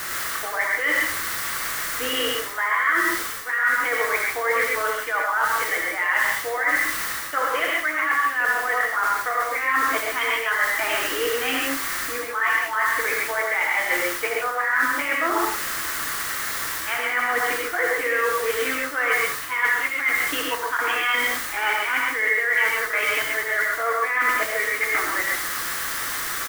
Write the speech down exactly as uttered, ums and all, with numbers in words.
Horses. The last roundtable recording will show up in the dashboard. So if perhaps you have more than one program attending on the same evening, you might want to record that as a single roundtable. And then what you could do is you could have different people come in and enter their information for their program if there's different lists.